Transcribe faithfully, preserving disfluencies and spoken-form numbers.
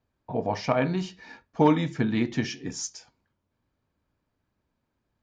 aber wahrscheinlich polyphyletisch ist.